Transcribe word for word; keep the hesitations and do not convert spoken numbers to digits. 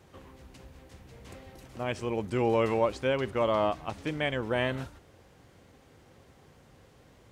Nice little dual Overwatch there. We've got a, a Thin Man who ran